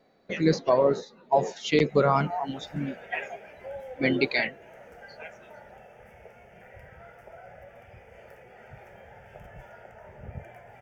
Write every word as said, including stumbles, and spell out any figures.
miraculous powers of Sheikh Burhan, a Muslim mendicant.